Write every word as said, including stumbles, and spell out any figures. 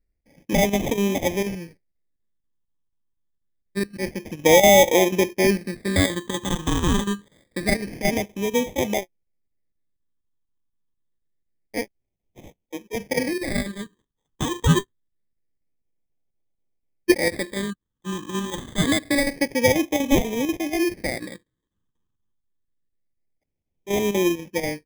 Mas assim, às vezes, se você tiver, ou depois do final do seu trabalho, fazendo cena aqui, eu deixei bem. Não percebe nada. Essa tem uma cena, se você quiser entender ali, fazendo cena. Beleza.